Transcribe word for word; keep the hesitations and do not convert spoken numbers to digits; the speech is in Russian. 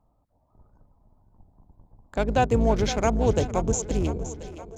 когда ты можешь работать побыстрее